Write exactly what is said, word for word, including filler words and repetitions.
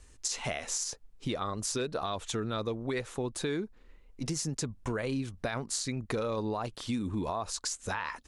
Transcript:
"Tess," he answered after another whiff or two, "it isn't a brave, bouncing girl like you who asks that.